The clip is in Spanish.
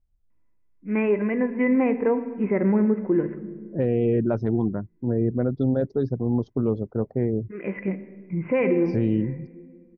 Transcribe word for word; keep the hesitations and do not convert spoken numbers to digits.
Medir menos de un metro y ser muy musculoso. Eh, la segunda, medir menos de un metro y ser muy musculoso. Creo que Es que, en serio, sí.